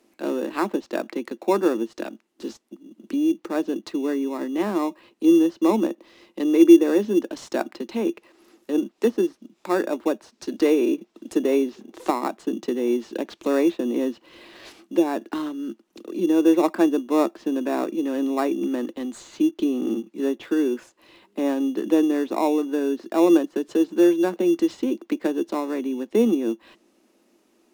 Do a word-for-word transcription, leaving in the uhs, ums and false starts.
a half a step, take a quarter of a step. Just be present to where you are now in this moment. And maybe there isn't a step to take. And this is part of what's today, today's thoughts and today's exploration is that, um, you know, there's all kinds of books and about, you know, enlightenment and seeking the truth. And then there's all of those elements that says there's nothing to seek because it's already within you.